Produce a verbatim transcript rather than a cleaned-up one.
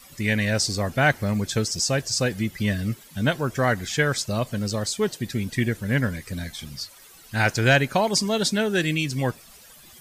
The N A S is our backbone, which hosts a site-to-site V P N, a network drive to share stuff, and is our switch between two different internet connections. After that, he called us and let us know that he needs more